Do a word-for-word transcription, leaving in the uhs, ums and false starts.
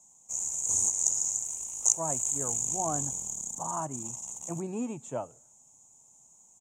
Christ, we are one body, and we need each other.